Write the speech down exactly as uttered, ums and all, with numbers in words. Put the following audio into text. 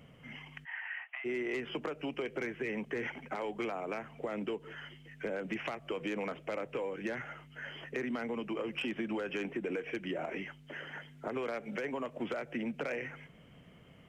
e soprattutto è presente a Oglala quando eh, di fatto avviene una sparatoria e rimangono due, uccisi due agenti dell'F B I. Allora vengono accusati in tre